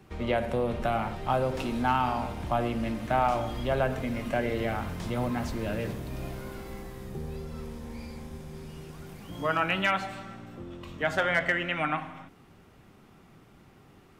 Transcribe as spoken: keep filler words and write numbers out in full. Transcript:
Ya todo está adoquinado, pavimentado, ya la Trinitaria ya, ya es una ciudadela. Bueno, niños, ya saben a qué vinimos, ¿no?